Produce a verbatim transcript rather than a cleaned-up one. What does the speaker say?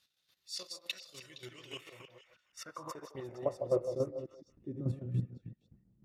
soixante-quatre rue de l'Audrefort, cinquante-sept mille trois cent vingt-cinq Étain-sur-Vie